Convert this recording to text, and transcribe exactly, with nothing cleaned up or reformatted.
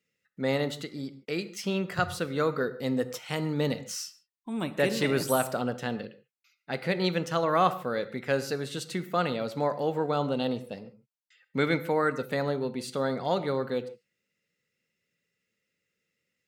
managed to eat eighteen cups of yogurt in the ten minutes oh my that she was left unattended. I couldn't even tell her off for it because it was just too funny. I was more overwhelmed than anything. Moving forward, the family will be storing all yogurt